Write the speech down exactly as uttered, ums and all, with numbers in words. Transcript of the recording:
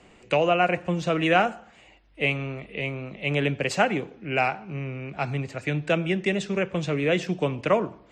toda la responsabilidad en, en, en el empresario. La mm, administración también tiene su responsabilidad y su control.